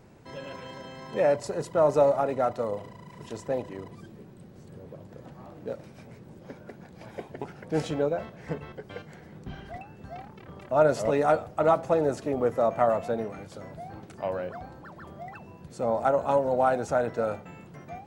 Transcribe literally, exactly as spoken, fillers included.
Yeah, it's, it spells out arigato, which is thank you. Yep. Didn't you know that? Honestly, I, I'm not playing this game with uh, power-ups anyway, so. All right. So I don't, I don't know why I decided to